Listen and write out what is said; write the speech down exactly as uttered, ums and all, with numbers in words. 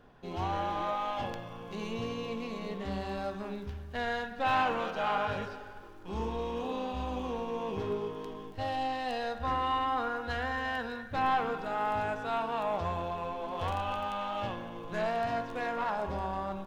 In heaven and paradise, ooh, heaven and paradise, oh, that's where I want